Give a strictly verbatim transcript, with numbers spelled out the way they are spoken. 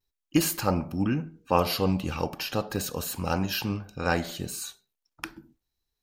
Istanbul war schon die Hauptstadt des Osmanischen Reiches.